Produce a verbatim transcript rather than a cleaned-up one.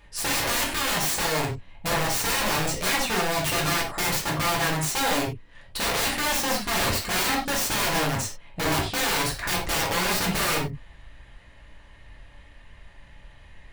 So Stephen and the servants Israel could not cross the Garden Sea. To Icarus' voice drowned the servants, and the heroes cracked their oars again.